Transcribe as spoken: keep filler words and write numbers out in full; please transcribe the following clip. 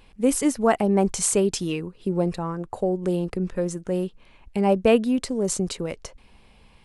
"This is what I meant to say to you," he went on, coldly and composedly, "and I beg you to listen to it.